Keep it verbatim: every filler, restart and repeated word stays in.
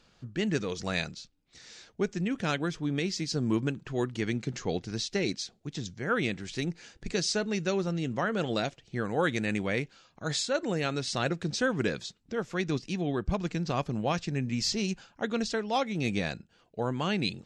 been to those lands. With the new Congress, we may see some movement toward giving control to the states, which is very interesting because suddenly those on the environmental left, here in Oregon anyway, are suddenly on the side of conservatives. They're afraid those evil Republicans off in Washington, D C are going to start logging again, or mining,